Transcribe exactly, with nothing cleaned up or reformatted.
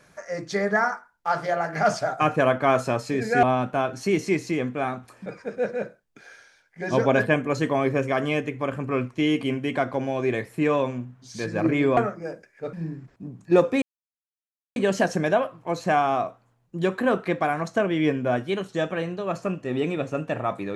Chera hacia la casa. Hacia la casa, sí, sí. Tal. Sí, sí, sí, en plan. O por ejemplo, así como dices Gañetic, por ejemplo, el tic indica como dirección desde sí, arriba. Claro. Lo pillo, o sea, se me da. O sea, yo creo que para no estar viviendo allí lo estoy aprendiendo bastante bien y bastante rápido.